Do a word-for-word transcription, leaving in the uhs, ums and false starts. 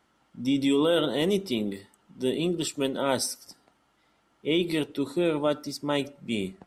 “Did you learn anything?” the Englishman asked, eager to hear what this might be.